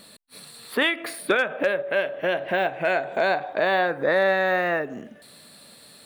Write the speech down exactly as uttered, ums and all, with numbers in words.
Six, seven.